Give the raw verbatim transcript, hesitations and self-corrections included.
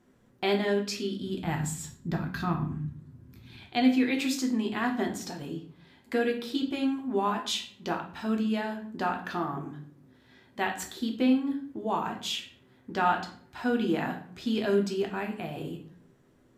notes dot com. And if you're interested in the Advent study, go to keeping watch dot podia dot com. That's keeping watch dot podia, P O D I A,